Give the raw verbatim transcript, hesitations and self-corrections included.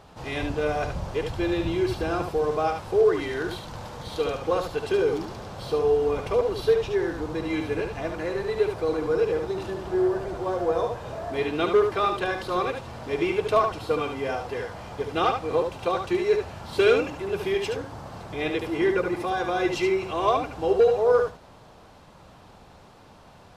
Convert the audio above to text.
and uh, it's been in use now for about four years, so plus the two. So a total of six years we've been using it. Haven't had any difficulty with it. Everything seems to be working quite well. Made a number of contacts on it. Maybe even talked to some of you out there. If not, we hope to talk to you soon in the future. And if you hear W five I G on mobile or